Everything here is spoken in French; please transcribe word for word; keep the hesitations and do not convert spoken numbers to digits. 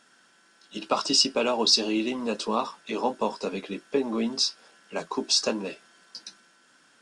Il participe alors aux séries éliminatoires et remporte avec les Penguins la Coupe Stanley.